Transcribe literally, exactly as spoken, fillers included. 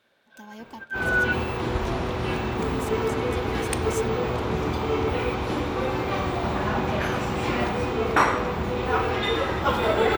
またはよかったらそちらで聞いてみてください。そっちも探しながら